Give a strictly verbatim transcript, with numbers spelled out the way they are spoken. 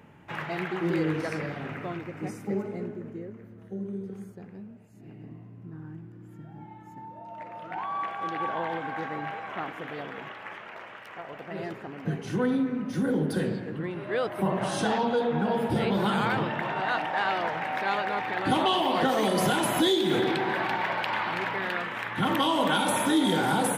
N B give. You gotta phone to get text. N B give. Seven, seven, nine, seven, seven. And you get all of the giving prompts available. Uh-oh, the band's coming back. The Dream Drill Team. The Dream Drill Team. From Charlotte, North Carolina. Charlotte. Uh-oh. Charlotte, North Carolina. Come on, girls. I see you. Hey, girls. Come on. I see you. I see you.